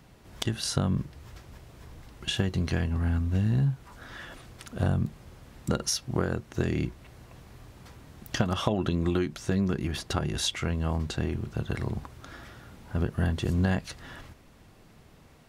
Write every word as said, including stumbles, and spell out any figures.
give some shading going around there. Um, that's where the kind of holding loop thing that you tie your string onto, with that little, have it around your neck.